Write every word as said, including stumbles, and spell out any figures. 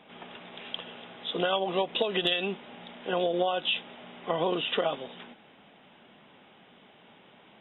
So now we'll go plug it in and we'll watch our hose travel.